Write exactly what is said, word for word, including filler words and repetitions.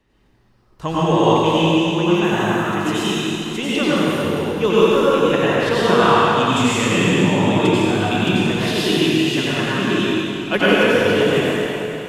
通过拼音规范之器，真正的又特别地感受到以全民为主的民主的势力相抗力，而这个责任